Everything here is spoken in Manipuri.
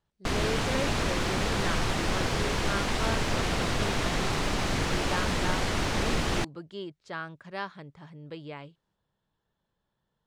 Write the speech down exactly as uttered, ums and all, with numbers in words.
ꯂꯦꯖꯔ ꯁꯔꯖꯔꯤꯅ ꯃꯆꯨ ꯉꯥꯡꯕ ꯉꯝꯕꯒꯤ ꯑꯃꯁꯨꯡ ꯅꯨꯃꯤꯗꯥꯡꯗ ꯃꯤꯠ ꯎꯕꯒꯤ ꯆꯥꯡ ꯈꯔ ꯍꯟꯊꯍꯟꯕ ꯌꯥꯏ꯫